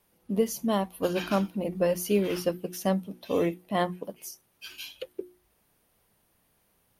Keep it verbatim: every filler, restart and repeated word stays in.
This map was accompanied by a series of exemplary pamphlets.